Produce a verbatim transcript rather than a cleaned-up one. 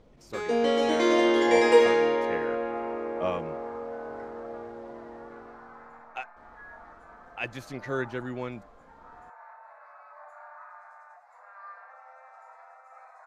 It's starting to, well, it's starting to tear. Um, I, I just encourage everyone